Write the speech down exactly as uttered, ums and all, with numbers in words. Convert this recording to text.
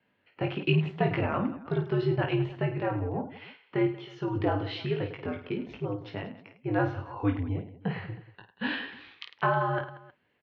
taky Instagram, protože na Instagramu teď jsou další lektorky slouček, je nás hodně. A